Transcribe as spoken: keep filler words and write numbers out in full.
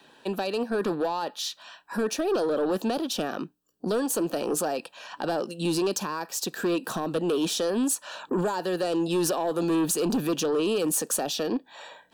inviting her to watch her train a little with Medicham. Learn some things like about using attacks to create combinations rather than use all the moves individually in succession.